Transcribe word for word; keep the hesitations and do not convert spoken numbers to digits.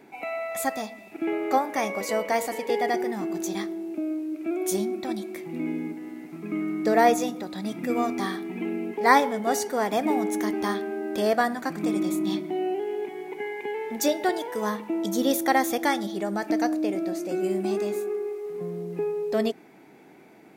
さて、今回ご紹介させていただくのはこちら、ジントニック。ドライジンとトニックウォーター、ライムもしくはレモンを使った定番のカクテルですね。ジントニックはイギリスから世界に広まったカクテルとして有名です。トニック